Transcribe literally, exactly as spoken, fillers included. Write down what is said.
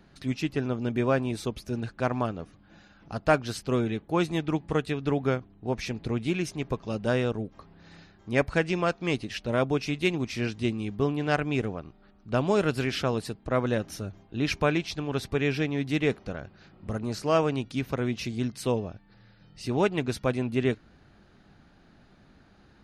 исключительно в набивании собственных карманов, а также строили козни друг против друга, в общем, трудились, не покладая рук. Необходимо отметить, что рабочий день в учреждении был не нормирован. Домой разрешалось отправляться лишь по личному распоряжению директора, Бронислава Никифоровича Ельцова. Сегодня господин директор